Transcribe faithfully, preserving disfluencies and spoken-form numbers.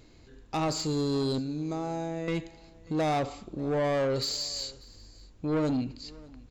As my love was wounded